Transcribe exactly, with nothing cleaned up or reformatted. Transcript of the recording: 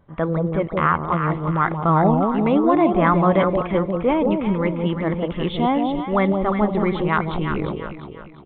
the LinkedIn app on your smartphone, you may want to download it because then you can receive notifications when someone's reaching out to you.